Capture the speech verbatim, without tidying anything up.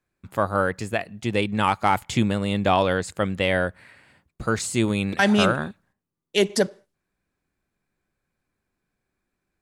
for her? Does that do they knock off two million dollars from their pursuing I her? mean, it depends.